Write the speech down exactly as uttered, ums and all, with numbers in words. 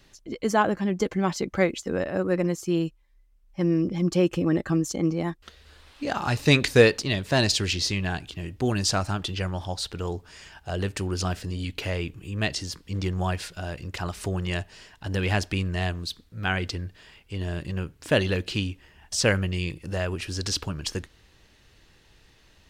Is that the kind of diplomatic approach that we're, we're going to see him him taking when it comes to India? Yeah, I think that, you know, in fairness to Rishi Sunak, you know, born in Southampton General Hospital, uh, lived all his life in the U K. He met his Indian wife uh, in California, and though he has been there and was married in in a in a fairly low key ceremony there, which was a disappointment to the